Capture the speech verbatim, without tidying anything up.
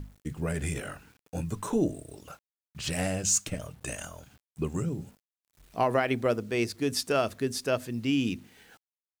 right here on the Cool Jazz Countdown. LaRue. All righty, Brother Bass. Good stuff. Good stuff indeed.